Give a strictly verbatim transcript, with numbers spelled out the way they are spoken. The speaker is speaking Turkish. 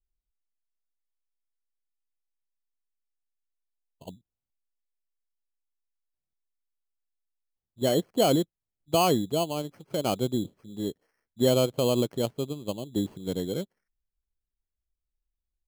Ya eski hali daha iyiydi ama hani çok fena da değil. Şimdi diğer haritalarla kıyasladığın zaman değişimlere göre